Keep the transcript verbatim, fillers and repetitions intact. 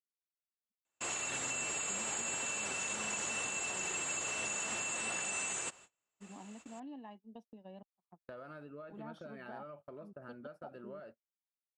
المؤهلات العُليا اللي عايزين بس يغيّروا التخصُّص، طَب أنا دلوقتي واللي مثلًا هترُد يعني بقى أنا لو خلّصت هندسة دلوقتي